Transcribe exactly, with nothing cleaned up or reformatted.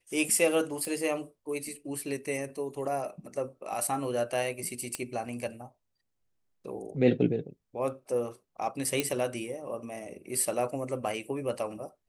एक से अगर दूसरे से हम कोई चीज पूछ लेते हैं तो थोड़ा मतलब आसान हो जाता है किसी चीज की प्लानिंग करना। तो बिल्कुल बिल्कुल। बहुत अ, आपने सही सलाह दी है और मैं इस सलाह को मतलब भाई को भी बताऊंगा।